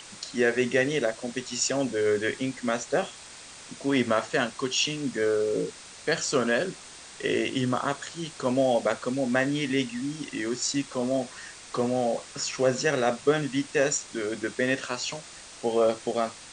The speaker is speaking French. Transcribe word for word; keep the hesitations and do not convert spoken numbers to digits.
qui avait gagné la compétition de, de Ink Master. Du coup, il m'a fait un coaching euh, personnel et il m'a appris comment, bah, comment manier l'aiguille et aussi comment, comment choisir la bonne vitesse de, de pénétration pour, euh, pour un